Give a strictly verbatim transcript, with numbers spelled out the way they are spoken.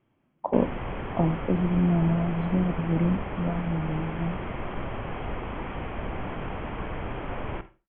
ko abakozi b'Imana bagizwe haruguru bahinduye